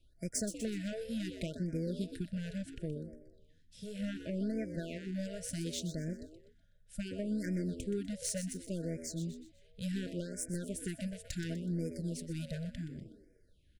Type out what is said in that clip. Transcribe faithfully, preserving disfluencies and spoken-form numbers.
Exactly how he had gotten there he could not have told. He had only a vague realization that, following an intuitive sense of direction, he had lost not a second of time in making his way downtown.